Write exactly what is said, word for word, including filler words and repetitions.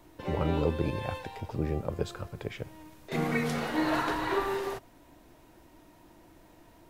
one will be at the conclusion of this competition.